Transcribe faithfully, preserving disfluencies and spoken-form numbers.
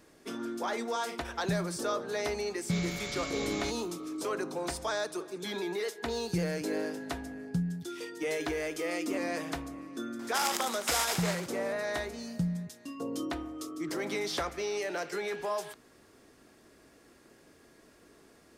Why, why? I never stop learning, they see the future in me. So they conspire to eliminate me, yeah, yeah. Yeah, yeah, yeah, yeah. God by my side, yeah, yeah. You drinking champagne and I drinking pop.